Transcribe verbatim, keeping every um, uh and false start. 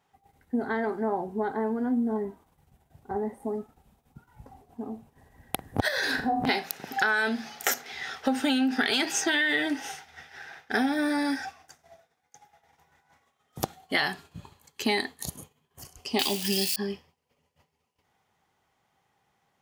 I don't know what I would have done, honestly. So, okay. Um, hoping for answers. Uh, yeah. Can't, can't open this eye.